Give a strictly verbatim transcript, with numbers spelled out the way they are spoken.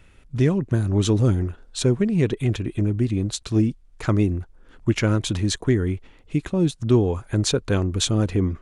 The old man was alone, so when he had entered in obedience to the "come in," which answered his query, he closed the door and sat down beside him.